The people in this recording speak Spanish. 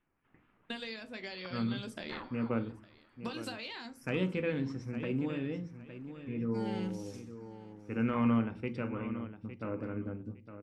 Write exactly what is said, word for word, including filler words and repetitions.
No lo iba a sacar igual, no, no, no lo sabía. Mira, Pablo. ¿Vos lo sabías? Sabía que era en el sesenta y nueve, pero, pero no, no, la fecha, pues no, no estaba tan al tanto.